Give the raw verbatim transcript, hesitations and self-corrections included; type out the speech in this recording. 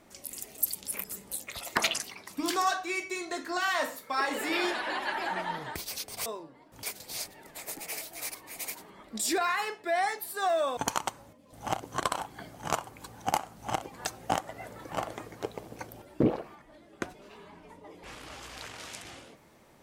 Do not eat in the glass, Spicy! Oh. Giant pencil!